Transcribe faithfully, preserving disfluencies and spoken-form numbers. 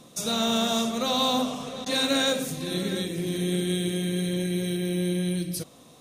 اسلام را گرفتی